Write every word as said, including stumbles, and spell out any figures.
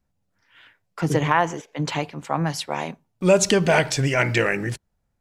Because it has, it's been taken from us, right? Let's get back to the undoing. We've